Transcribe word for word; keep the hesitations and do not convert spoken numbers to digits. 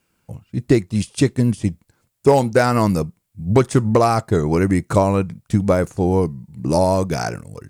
You take these chickens, you throw them down on the butcher block or whatever you call it, two by four log, I don't know what